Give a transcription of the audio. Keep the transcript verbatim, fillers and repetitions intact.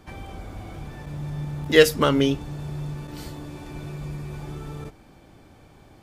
Yes, mommy.